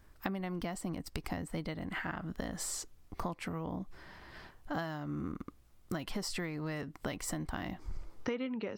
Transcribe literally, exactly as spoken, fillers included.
I mean, I'm guessing it's because they didn't have this cultural, um, like, history with, like, Sentai. They didn't get